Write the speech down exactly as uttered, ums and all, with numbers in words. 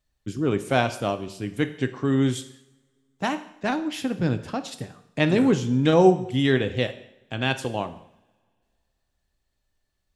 was really fast, obviously. Victor Cruz, that that should have been a touchdown. And there was no gear to hit, and that's alarming.